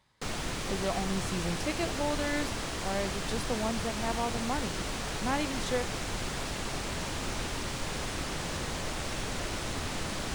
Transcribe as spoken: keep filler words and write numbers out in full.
Is it only season ticket holders, or is it just the ones that have all the money? I'm not even sure.